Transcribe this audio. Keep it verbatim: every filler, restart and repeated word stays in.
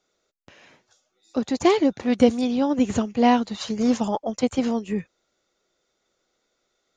Au total, plus d'un million d'exemplaires de ce livre ont été vendus.